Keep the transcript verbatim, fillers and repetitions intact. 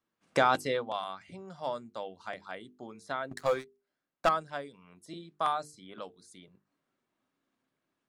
家姐話興漢道係喺半山區，但係唔知巴士路線